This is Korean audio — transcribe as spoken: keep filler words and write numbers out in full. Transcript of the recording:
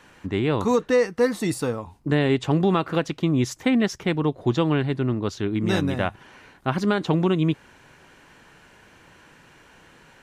인데요. 그거 떼, 뗄 수 있어요. 네, 정부 마크가 찍힌 이 스테인리스 캡으로 고정을 해두는 것을 의미합니다. 네네. 하지만 정부는 이미